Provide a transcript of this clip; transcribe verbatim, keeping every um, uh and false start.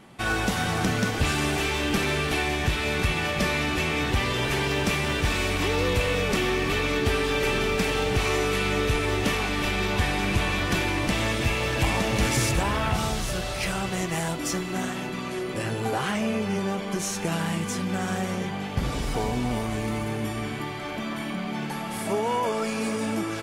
Tonight, they're lighting up the sky tonight for you, for you.